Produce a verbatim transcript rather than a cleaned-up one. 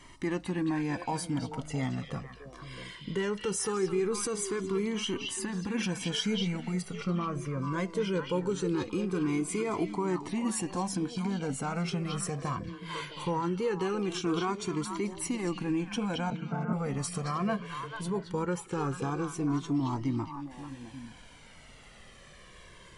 Piratorima je osmero pacijenata. Delta soj virusa sve, bliže, sve brže se širi jugoistočnom Azijom. Najteže je pogođena Indonezija u kojoj je trideset osam hiljada zaraženih za dan. Holandija delimično vraća restrikcije i ograničava rad barova i restorana zbog porasta zaraze među mladima.